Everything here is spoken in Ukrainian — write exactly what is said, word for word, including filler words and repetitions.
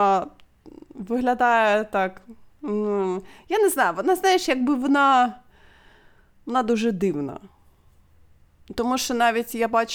виглядає так, я не знаю, вона, знаєш, якби вона, вона дуже дивна. Тому що навіть я бачу